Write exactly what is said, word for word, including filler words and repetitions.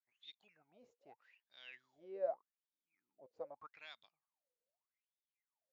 в якому місті є от саме потреба.